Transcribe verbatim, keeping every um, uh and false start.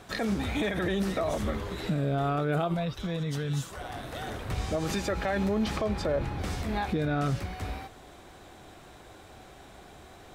Mehr Wind, aber. Ja, wir haben echt wenig Wind. Aber es ist ja kein Wunschkonzert. Ja. Genau.